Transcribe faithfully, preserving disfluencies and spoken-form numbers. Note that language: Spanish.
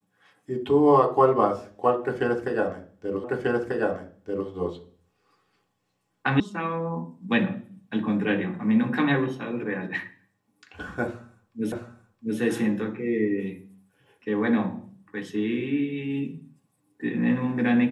¿Y tú a cuál vas? ¿Cuál prefieres que gane? De los prefieres que gane de los dos. A mí me ha gustado, bueno, al contrario, a mí nunca me ha gustado el Real. No sé, no sé, siento que, que, bueno, pues sí, tienen un gran